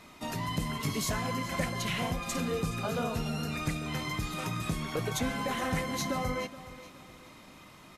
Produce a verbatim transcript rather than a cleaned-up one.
You decided that you had to live alone, but the truth behind the story